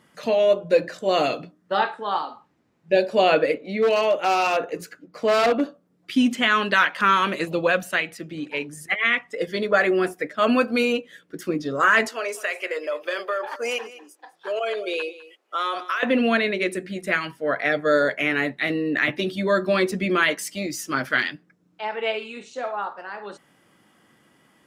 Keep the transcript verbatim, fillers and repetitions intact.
called The Club. The Club. The Club. You all, uh, it's club p town dot com is the website to be exact. If anybody wants to come with me between July twenty-second and November, please join me. Um, I've been wanting to get to P-Town forever, and I and I think you are going to be my excuse, my friend. Every day you show up, and I will